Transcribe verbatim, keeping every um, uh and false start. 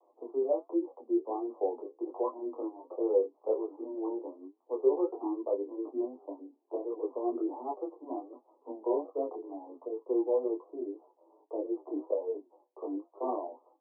If we asked each to be blindfolded before entering a carriage that was in waiting, was overcome by the intimation that it was on behalf of him whom both recognized as their royal chief, that is to say, Prince Charles.